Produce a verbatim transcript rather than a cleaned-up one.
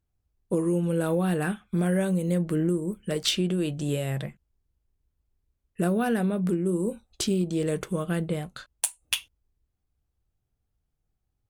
orumo lawala ma rangine bulu lacido i dyere. Lawala ma bulu tye i dye latwok adek.